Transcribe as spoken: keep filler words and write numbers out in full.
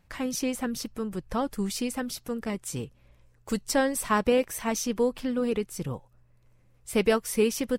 한 시 삼십 분부터 두 시 삼십 분까지 구천사백사십오 킬로헤르츠로 새벽 세 시부터